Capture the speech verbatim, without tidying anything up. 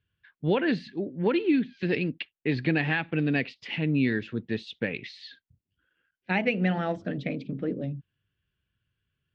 What is what do you think is going to happen in the next ten years with this space? I think mental health is going to change completely.